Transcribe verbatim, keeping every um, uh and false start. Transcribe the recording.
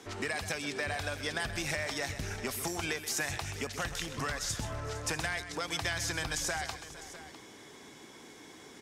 Did I tell you that I love your nappy hair, yeah? Your full lips and your perky breasts. Tonight, when we dancing in the sack.